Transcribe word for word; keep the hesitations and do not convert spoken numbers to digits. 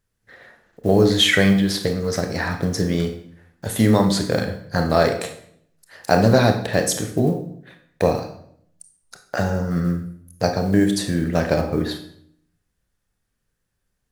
What was the strangest thing was like it happened to me a few months ago, and like I've never had pets before, but um like I moved to like a host.